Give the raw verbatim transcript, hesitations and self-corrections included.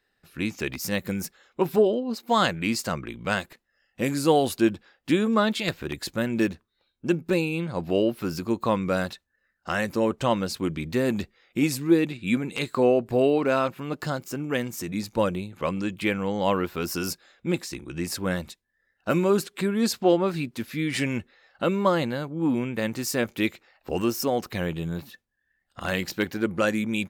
roughly thirty seconds before finally stumbling back, exhausted, too much effort expended. The bane of all physical combat. I thought Thomas would be dead. His red human ichor poured out from the cuts and rents in his body from the general orifices, mixing with his sweat. A most curious form of heat diffusion, a minor wound antiseptic for the salt carried in it. I expected a bloody meat